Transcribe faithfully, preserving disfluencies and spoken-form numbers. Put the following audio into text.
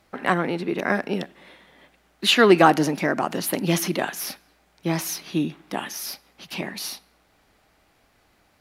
I don't need to be, you know. Surely God doesn't care about this thing. Yes, he does. Yes, he does. He cares.